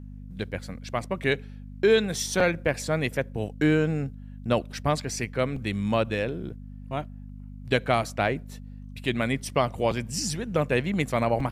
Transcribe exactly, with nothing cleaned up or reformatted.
de personnes. Je pense pas qu'une seule personne est faite pour une autre. Je pense que c'est comme des modèles ouais. de casse-tête, puis qu'à une manière, tu peux en croiser dix-huit dans ta vie, mais tu vas en avoir marqué